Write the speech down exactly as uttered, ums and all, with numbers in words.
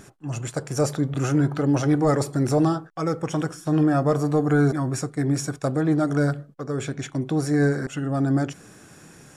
może być taki zastój drużyny, która może nie była rozpędzona, ale początek sezonu miała bardzo dobry, miał wysokie miejsce w tabeli, nagle padały się jakieś kontuzje, przegrywany mecz.